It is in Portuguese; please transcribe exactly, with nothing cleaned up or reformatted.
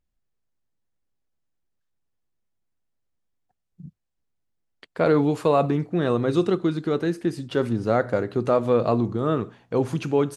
Cara, eu vou falar bem com ela. Mas outra coisa que eu até esqueci de te avisar, cara, que eu tava alugando, é o futebol de